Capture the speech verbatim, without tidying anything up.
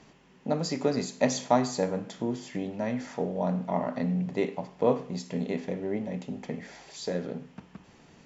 Number sequence IS S five seven two three nine four one R and Date of birth IS twenty eight February nineteen twenty seven